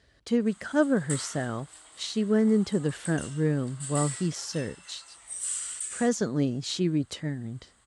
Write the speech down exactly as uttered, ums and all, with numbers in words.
To recover herself, she went into the front room while he searched. Presently, she returned.